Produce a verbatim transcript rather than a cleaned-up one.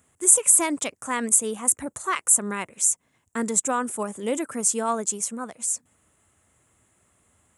This eccentric clemency has perplexed some writers, and has drawn forth ludicrous eulogies from others.